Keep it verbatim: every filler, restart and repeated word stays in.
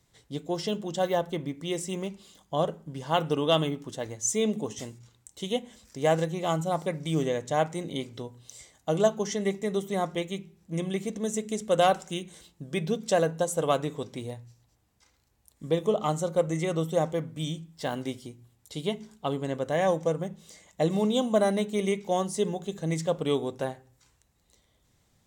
ये क्वेश्चन पूछा गया आपके बीपीएससी में और बिहार दरोगा में भी पूछा गया, सेम क्वेश्चन, ठीक है। तो याद रखिएगा आंसर आपका डी हो जाएगा, चार तीन एक दो। अगला क्वेश्चन देखते हैं दोस्तों यहाँ पे कि निम्नलिखित में से किस पदार्थ की विद्युत चालकता सर्वाधिक होती है। बिल्कुल आंसर कर दीजिएगा दोस्तों यहाँ पे बी, चांदी की, ठीक है। अभी मैंने बताया ऊपर में। एल्युमिनियम बनाने के लिए कौन से मुख्य खनिज का प्रयोग होता है।